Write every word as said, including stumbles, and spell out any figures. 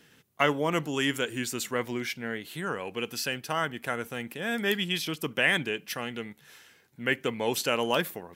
I want to believe that he's this revolutionary hero, but at the same time, you kind of think, eh, maybe he's just a bandit trying to make the most out of life for him.